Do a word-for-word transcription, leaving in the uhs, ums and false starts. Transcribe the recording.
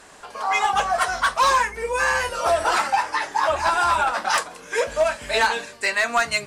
¡Ay, mi vuelo! Mira, tenemos a Ñengo